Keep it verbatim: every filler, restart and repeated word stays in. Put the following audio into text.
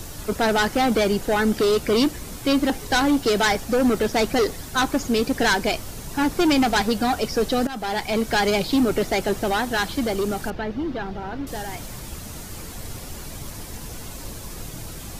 पर वाक़या dairy farm के करीब तेज रफ्तारी के बायस दो मोटरसाइकिल आपस में टकरा गए। हादसे में नवाही गांव एक सौ चौदह बारह एल का रिहायशी मोटरसाइकिल सवार राशिद अली मौका पर ही जान बहक नजर आए।